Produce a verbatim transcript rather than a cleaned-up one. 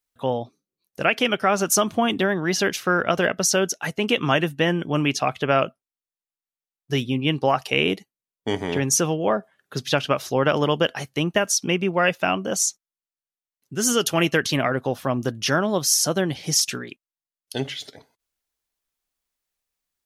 that I came across at some point during research for other episodes. I think it might have been when we talked about the Union blockade mm-hmm. during the Civil War, because we talked about Florida a little bit. I think that's maybe where I found this. This is a twenty thirteen article from the Journal of Southern History. Interesting.